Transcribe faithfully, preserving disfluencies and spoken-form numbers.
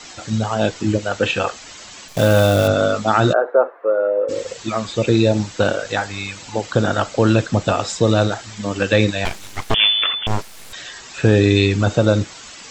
في النهاية كلنا بشر. مع الأسف العنصرية يعني ممكن أن أقول لك متأصلة، نحن لدينا يعني في مثلا